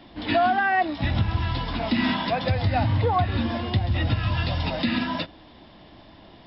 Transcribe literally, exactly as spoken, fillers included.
Jalan. Jalan.